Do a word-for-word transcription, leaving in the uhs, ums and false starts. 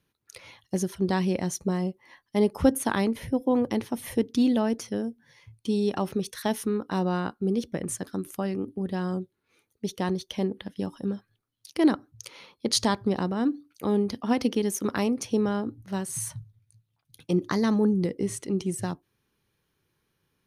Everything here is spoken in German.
Also, von daher erst mal eine kurze Einführung einfach für die Leute, die auf mich treffen, aber mir nicht bei Instagram folgen oder mich gar nicht kennen oder wie auch immer. Genau. Jetzt starten wir aber und heute geht es um ein Thema, was in aller Munde ist in dieser